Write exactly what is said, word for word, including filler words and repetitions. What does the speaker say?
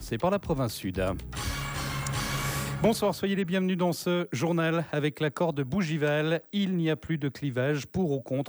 C'est par la province sud. Bonsoir, soyez les bienvenus dans ce journal. Avec l'accord de Bougival, il n'y a plus de clivage pour ou contre